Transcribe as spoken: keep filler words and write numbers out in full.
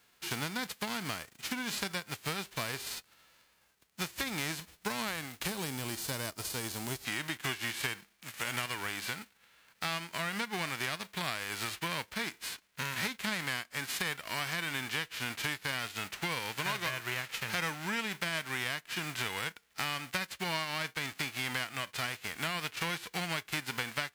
And that's fine, mate. You should have just said that in the first place. The thing is, Brian Kelly nearly sat out the season with you because you said for another reason. Um, I remember one of the other players as well, Pete. Mm. He came out and said, I had an injection in two thousand twelve and had I got, a bad reaction. had a really bad reaction to it. Um, that's why I've been thinking about not taking it. No other choice. All my kids have been vaccinated.